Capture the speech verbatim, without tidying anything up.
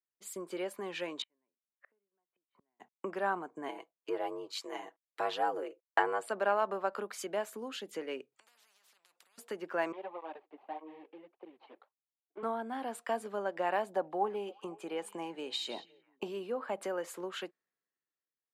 с интересной женщиной. Харизматичная, грамотная, ироничная. Пожалуй, она собрала бы вокруг себя слушателей, просто декламировала расписание электричек. Но она рассказывала гораздо более интересные вещи. Ее хотелось слушать